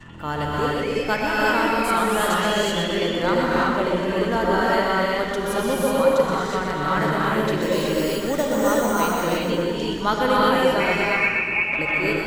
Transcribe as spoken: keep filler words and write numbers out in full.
காலத்தில் கர்நாடக சாம்ராஜ்யங்களின் கிராம மக்களின் பொருளாதார மற்றும் சமூக மாற்றத்திற்கான நாடக நிகழ்ச்சிகளை ஊடகமாக பயன்படுத்தி மகளிர்